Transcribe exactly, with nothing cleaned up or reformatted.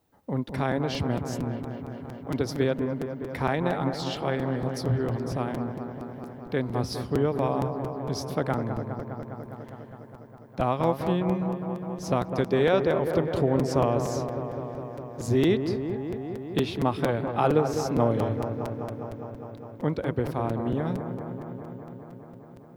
und keine Schmerzen, und es werden keine Angstschreie mehr zu hören sein, denn was früher war, ist vergangen. Daraufhin sagte der, der auf dem Thron saß: Seht, ich mache alles neu. Und er befahl mir: